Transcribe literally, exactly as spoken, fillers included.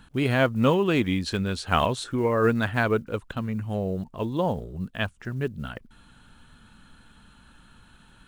We have no ladies in this house who are in the habit of coming home alone after midnight.